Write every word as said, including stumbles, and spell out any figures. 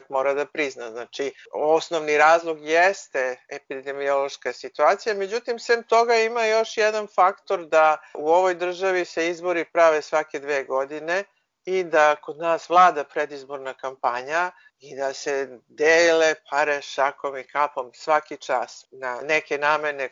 mora da prizna. Znači, osnovni razlog jeste epidemiološka situacija, međutim, sem toga ima još jedan faktor da u ovoj državi se izbori prave svake dve godine i da kod nas vlada predizborna kampanja i da se dele pare šakom i kapom svaki čas na neke namene